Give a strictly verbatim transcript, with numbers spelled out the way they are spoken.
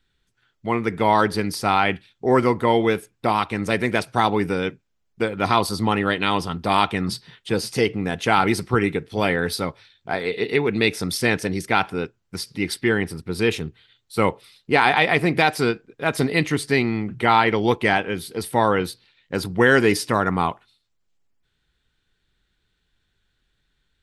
one of the guards inside, or they'll go with Dawkins. I think that's probably the, the, the house's money right now is on Dawkins just taking that job. He's a pretty good player. So uh, it, it would make some sense. And he's got the, the, the experience in the position. So yeah, I, I think that's a, that's an interesting guy to look at as, as far as, as where they start him out.